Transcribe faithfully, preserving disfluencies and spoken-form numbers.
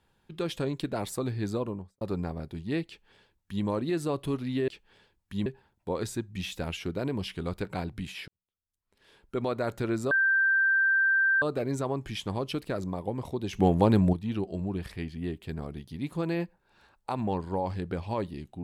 داشت تا اینکه در سال هزار و نهصد و نود و یک بیماری ذات‌الریه بیماری باعث بیشتر شدن مشکلات قلبی شد. به مادر ترزا در این زمان پیشنهاد شد که از مقام خودش به عنوان مدیر امور خیریه کناره‌گیری کنه، اما راهبه‌های